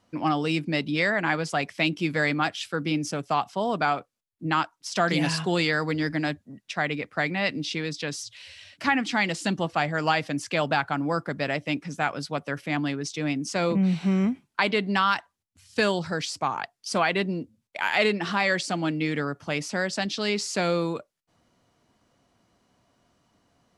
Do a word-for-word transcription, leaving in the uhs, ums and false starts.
didn't want to leave mid-year. And I was like, thank you very much for being so thoughtful about not starting yeah. a school year when you're going to try to get pregnant. And she was just kind of trying to simplify her life and scale back on work a bit, I think, because that was what their family was doing. So mm-hmm. I did not fill her spot. So I didn't, I didn't hire someone new to replace her essentially. So